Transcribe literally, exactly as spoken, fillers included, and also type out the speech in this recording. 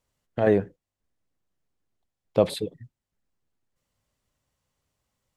ايوه. طب س...